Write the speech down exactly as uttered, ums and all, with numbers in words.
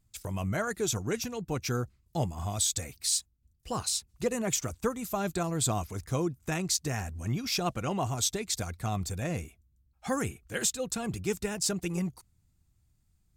from America's original butcher, Omaha Steaks. Plus, get an extra thirty-five dollars off with code THANKSDAD when you shop at omaha steaks dot com today. Hurry, there's still time to give Dad something incredible.